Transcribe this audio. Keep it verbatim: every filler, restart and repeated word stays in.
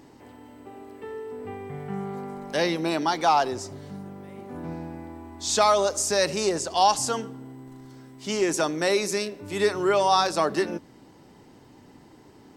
Amen. My God is... Charlotte said he is awesome. He is amazing. If you didn't realize or didn't